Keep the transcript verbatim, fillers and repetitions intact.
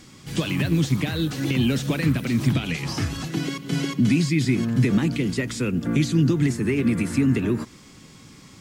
Actualidad musical en los cuarenta principales. This Is It, de Michael Jackson, es un doble C D en edición de lujo.